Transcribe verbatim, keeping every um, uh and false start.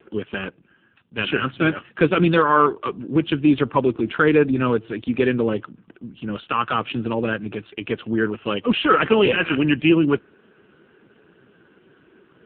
with that. That sure. announcement, because I mean, there are uh, which of these are publicly traded? You know, it's like you get into like you know stock options and all that, and it gets it gets weird with like. Oh, sure. I can only yeah. imagine when you're dealing with